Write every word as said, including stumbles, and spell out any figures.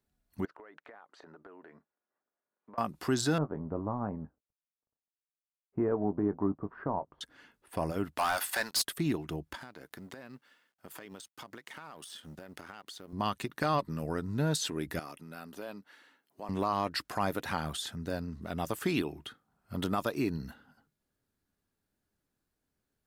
with great gaps in the building, but preserving the line. Here will be a group of shops, followed by a fenced field or paddock, and then a famous public house, and then perhaps a market garden or a nursery garden, and then one large private house, and then another field, and another inn.